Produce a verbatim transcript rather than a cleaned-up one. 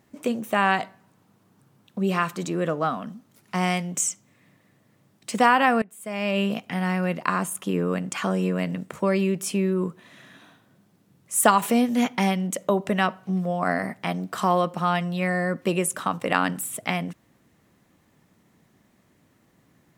think that we have to do it alone. And to that I would say, and I would ask you and tell you and implore you to soften and open up more and call upon your biggest confidants and